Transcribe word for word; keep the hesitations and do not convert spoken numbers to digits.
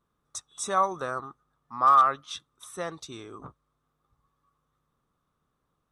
Tell them Marge sent you.